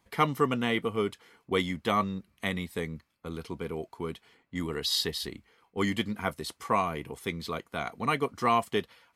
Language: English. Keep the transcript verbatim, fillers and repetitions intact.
come from a neighbourhood where you'd done anything a little bit awkward, you were a sissy, or you didn't have this pride or things like that. When I got drafted,